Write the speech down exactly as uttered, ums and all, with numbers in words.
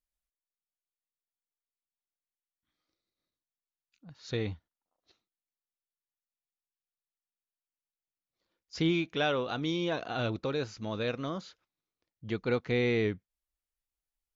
Sí. Sí, claro. A mí, a- a autores modernos, yo creo que